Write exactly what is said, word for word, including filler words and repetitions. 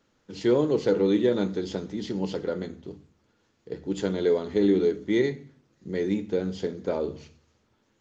O se arrodillan ante el Santísimo Sacramento, escuchan el Evangelio de pie, meditan sentados.